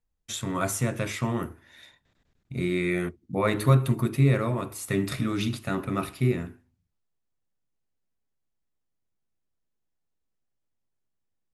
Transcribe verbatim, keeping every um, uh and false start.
sont assez attachants. Et euh, bon, et toi, de ton côté, alors, si t'as une trilogie qui t'a un peu marqué, euh,